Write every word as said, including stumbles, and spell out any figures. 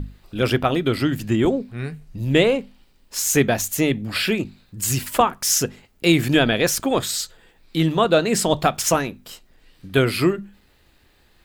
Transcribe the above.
Là, j'ai parlé de jeux vidéo, mm. mais Sébastien Boucher, dit Fox, est venu à ma rescousse. Il m'a donné son top cinq de jeux